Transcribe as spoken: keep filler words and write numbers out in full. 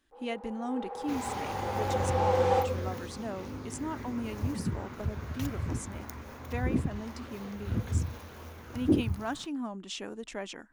He had been loaned a king snake, which, as all nature lovers know, is not only a useful but a beautiful snake, very friendly to human beings. And he came rushing home to show the treasure.